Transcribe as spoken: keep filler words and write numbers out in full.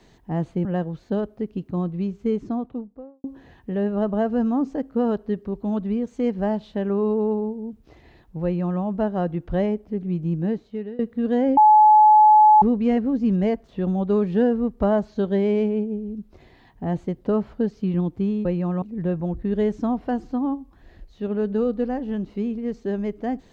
À ces la roussotte qui conduisait son troupeau, leva bravement sa cotte pour conduire ses vaches à l'eau. Voyant l'embarras du prêtre, lui dit monsieur le curé, vous bien vous y mettre, sur mon dos je vous passerai. À cette offre si gentille, voyant le bon curé sans façon, sur le dos de la jeune fille se met à